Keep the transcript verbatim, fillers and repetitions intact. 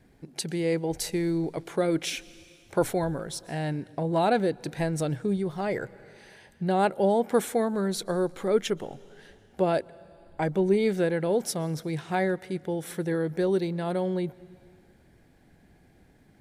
to be able to approach performers, and a lot of it depends on who you hire. Not all performers are approachable, but I believe that at Old Songs we hire people for their ability not only